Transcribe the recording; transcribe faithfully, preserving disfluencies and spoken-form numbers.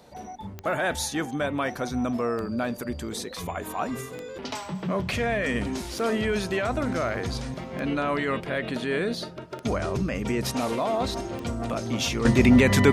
Perhaps you've met my cousin number nine three two six five five? Okay, so you use the other guys. And now your package is? Well, maybe it's not lost, but it sure didn't get to the